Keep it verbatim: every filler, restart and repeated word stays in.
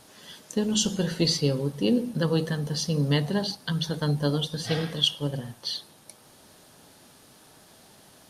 Té una superfície útil de vuitanta-cinc metres amb setanta-dos decímetres quadrats.